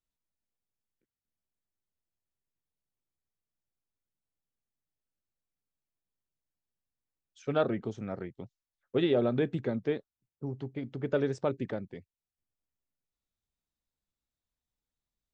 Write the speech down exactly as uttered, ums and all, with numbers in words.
Suena rico, suena rico. Oye, y hablando de picante, ¿tú, tú, qué, tú qué tal eres para el picante?